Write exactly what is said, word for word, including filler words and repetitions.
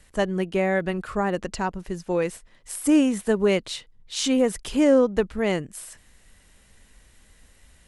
Suddenly Garabin cried at the top of his voice, "Seize the witch! She has killed the prince!"